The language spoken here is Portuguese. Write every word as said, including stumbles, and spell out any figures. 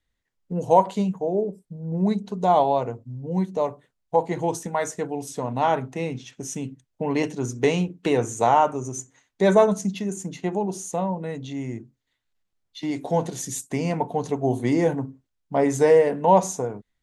Um rock and roll muito da hora, muito da hora. Rock and roll assim, mais revolucionário, entende? Tipo assim, com letras bem pesadas, assim. Pesado no sentido assim, de revolução, né? De, de contra-sistema, contra governo. Mas é, nossa.